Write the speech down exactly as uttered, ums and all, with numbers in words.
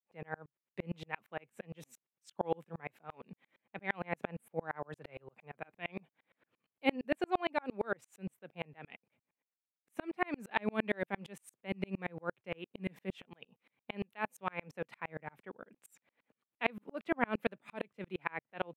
dinner, binge Netflix, and just scroll through my phone. Apparently, I spend four hours a day looking at that thing. And this has only gotten worse since the pandemic. Sometimes I wonder if I'm just spending my workday inefficiently, and that's why I'm so tired afterwards. I've looked around for the productivity hack that'll